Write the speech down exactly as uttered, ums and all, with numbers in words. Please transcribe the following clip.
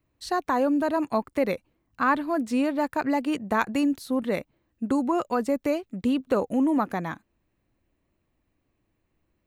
ᱵᱚᱨᱥᱟ ᱛᱟᱭᱚᱢᱫᱟᱨᱟᱢ ᱚᱠᱛᱮᱨᱮ ᱟᱨᱦᱚᱸ ᱡᱤᱭᱟᱹᱲ ᱨᱟᱠᱟᱵ ᱞᱟᱹᱜᱤᱫ ᱫᱟᱜᱫᱤᱱ ᱥᱩᱨ ᱨᱮ ᱰᱩᱵᱟᱹ ᱚᱡᱮᱛᱮ ᱰᱷᱤᱯ ᱫᱚ ᱩᱱᱩᱢ ᱟᱠᱟᱱᱟ ᱾